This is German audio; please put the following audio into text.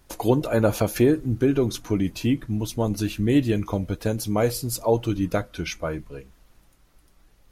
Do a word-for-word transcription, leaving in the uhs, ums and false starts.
Aufgrund einer verfehlten Bildungspolitik muss man sich Medienkompetenz meistens autodidaktisch beibringen.